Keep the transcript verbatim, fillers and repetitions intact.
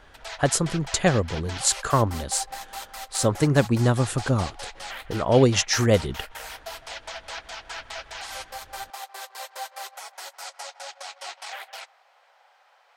had something terrible in its calmness, something that we never forgot and always dreaded.